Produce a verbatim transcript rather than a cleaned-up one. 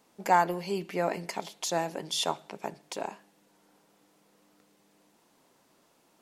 galw heibio ein cartref yn siop y pentre.